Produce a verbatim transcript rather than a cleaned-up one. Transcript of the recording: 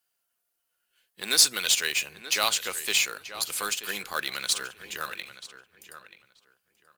In this administration, Joschka Fischer was the first Green Party minister in Germany.